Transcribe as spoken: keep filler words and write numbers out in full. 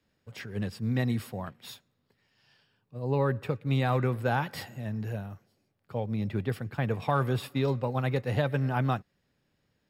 culture in its many forms. Well, the Lord took me out of that and uh, called me into a different kind of harvest field, but when I get to heaven, I'm not